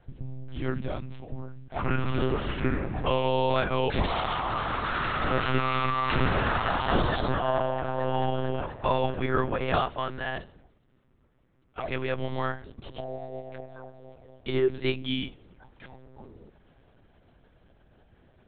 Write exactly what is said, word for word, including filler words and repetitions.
You're done for. Oh, I hope. Oh, we were way off on that. Okay, we have one more. Is Iggy.